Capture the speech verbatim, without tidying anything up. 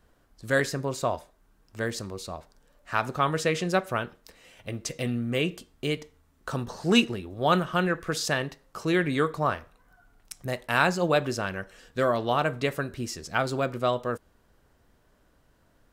It's very simple to solve. Very simple to solve. Have the conversations up front and, t- and make it completely one hundred percent clear to your client that as a web designer, there are a lot of different pieces. As a web developer,